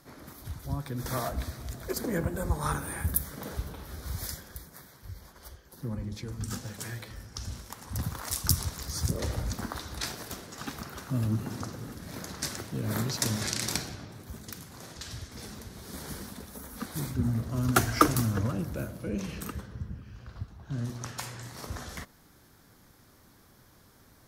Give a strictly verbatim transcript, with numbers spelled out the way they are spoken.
walk and talk. Because we haven't done a lot of that. You want to get your backpack? So, um, yeah, I'm just going to do my honor shine the light that way. All right.